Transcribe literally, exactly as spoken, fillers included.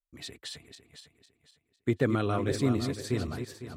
Pitemmällä oli siniset silmät